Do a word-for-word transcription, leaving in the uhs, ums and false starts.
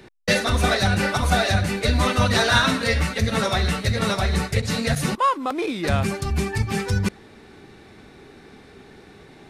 Vamos a bailar, vamos a bailar el mono de alambre. Ya que no la bailen, ya que no la bailen, que chingue a su... ¡Mamma mía!